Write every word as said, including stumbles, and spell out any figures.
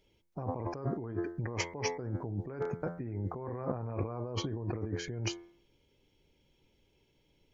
Apartat vuit. Resposta incompleta i incórrer en errades i contradiccions